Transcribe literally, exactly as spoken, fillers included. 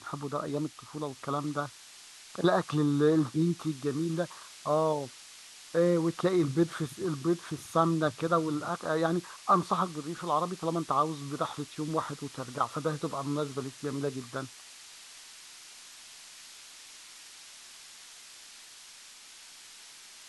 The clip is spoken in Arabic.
بتحبه ده أيام الطفولة والكلام ده، الأكل ال البيتي الجميل ده، آه، آآ وتلاقي البيض في الس البيض في السمنة كده والأك يعني أنصحك بالرغيف العربي طالما أنت عاوز برحلة يوم واحد وترجع، فده هتبقى مناسبة ليك جميلة جدًا.